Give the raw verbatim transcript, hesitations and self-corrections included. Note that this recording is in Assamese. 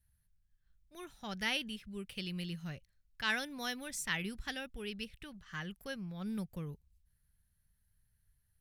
মোৰ সদায় দিশবোৰ খেলিমেলি হয় কাৰণ মই মোৰ চাৰিওফালৰ পৰিৱেশটো ভালকৈ মন নকৰোঁ।